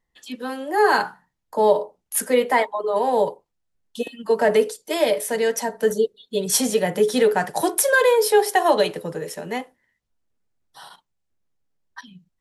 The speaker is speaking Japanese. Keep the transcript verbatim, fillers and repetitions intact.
自分が、こう、作りたいものを言語化できて、それをチャット ジーピーティー に指示ができるかって、こっちの練習をした方がいいってことですよね。はい。